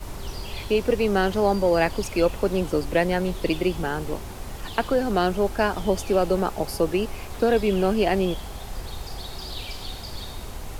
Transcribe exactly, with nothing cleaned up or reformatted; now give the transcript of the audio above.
Jej prvým manželom bol rakúsky obchodník so zbraňami Friedrich Mandl. Ako jeho manželka hostila doma osoby, ktoré by mnohí ani